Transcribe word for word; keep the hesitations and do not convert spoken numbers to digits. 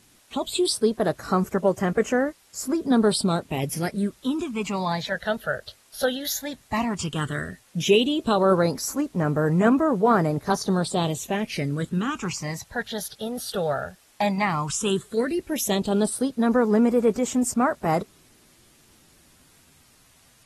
Helps you sleep at a comfortable temperature? Sleep Number smart beds let you individualize your comfort, so you sleep better together. J D Power ranks Sleep Number number one in customer satisfaction with mattresses purchased in-store. And now save forty percent on the Sleep Number limited edition smart bed